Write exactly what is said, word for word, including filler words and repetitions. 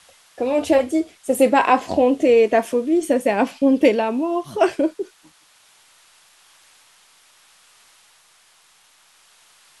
Comment tu as dit? Ça, c'est pas affronter ta phobie, ça, c'est affronter la mort.